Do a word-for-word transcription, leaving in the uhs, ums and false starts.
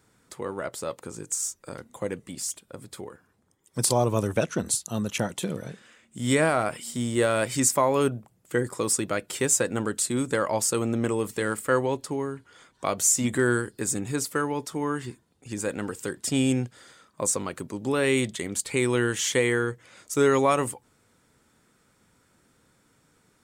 tour wraps up because it's uh, quite a beast of a tour. It's a lot of other veterans on the chart too, right? Yeah, he uh, he's followed very closely by Kiss at number two. They're also in the middle of their farewell tour. Bob Seger is in his farewell tour. He, he's at number thirteen. Also Michael Bublé, James Taylor, Cher. So there are a lot of